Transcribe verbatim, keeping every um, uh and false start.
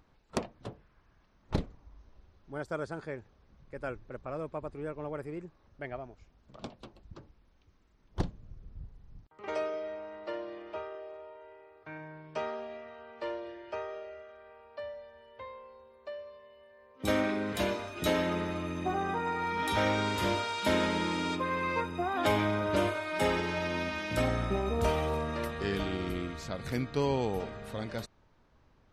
Buenas tardes, Ángel. ¿Qué tal? ¿Preparado para patrullar con la Guardia Civil? Venga, vamos. El sargento Fran Castro